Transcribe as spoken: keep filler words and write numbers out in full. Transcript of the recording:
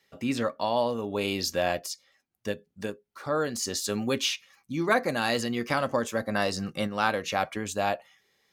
These are all the ways that the the current system, which you recognize and your counterparts recognize in, in latter chapters, that